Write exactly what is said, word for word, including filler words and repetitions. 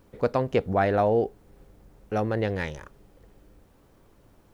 ก็ต้องเก็บไว้แล้วแล้วมันยังไงอ่ะ